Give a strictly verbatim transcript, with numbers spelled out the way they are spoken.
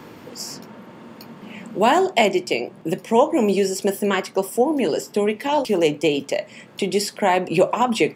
While editing, the program uses mathematical formulas to recalculate data to describe your object